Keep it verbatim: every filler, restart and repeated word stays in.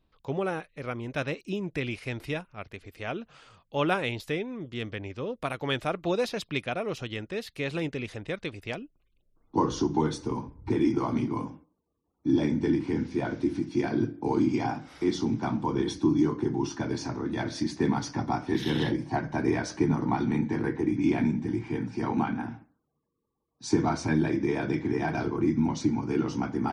como la herramienta de inteligencia artificial. Hola Einstein, bienvenido. Para comenzar, ¿puedes explicar a los oyentes qué es la inteligencia artificial? Por supuesto, querido amigo. La inteligencia artificial, o I A, es un campo de estudio que busca desarrollar sistemas capaces de realizar tareas que normalmente requerirían inteligencia humana. Se basa en la idea de crear algoritmos y modelos matemáticos